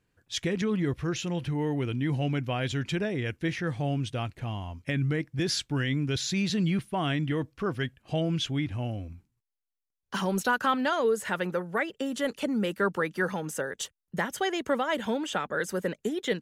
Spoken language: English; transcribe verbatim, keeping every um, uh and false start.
Schedule your personal tour with a new home advisor today at Fisher Homes dot com and make this spring the season you find your perfect home sweet home. Homes dot com knows having the right agent can make or break your home search. That's why they provide home shoppers with an agent